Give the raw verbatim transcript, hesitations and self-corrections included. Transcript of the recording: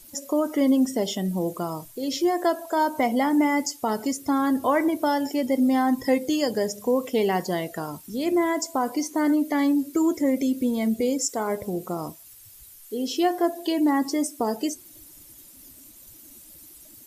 Score training session होगा। Asia cup का पहला मैच पाकिस्तान और नेपाल के दरमियान तीस अगस्त को खेला जाएगा। ये मैच पाकिस्तानी टाइम दो तीस पी एम पे स्टार्ट होगा। एशिया कप के मैचेस पाकिस्तान